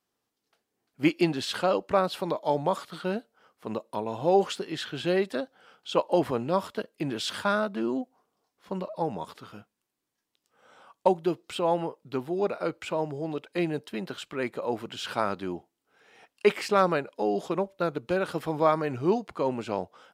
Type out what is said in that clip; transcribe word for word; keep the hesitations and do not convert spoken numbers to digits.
Wie in de schuilplaats van de Almachtige, van de Allerhoogste is gezeten, zal overnachten in de schaduw van de Almachtige. Ook de, psalm, de woorden uit Psalm honderdeenentwintig spreken over de schaduw. Ik sla mijn ogen op naar de bergen van waar mijn hulp komen zal.